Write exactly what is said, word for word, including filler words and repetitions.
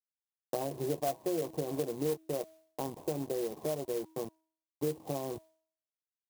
right? Because if I say, okay, I'm going to miss that on Sunday or Saturday from this time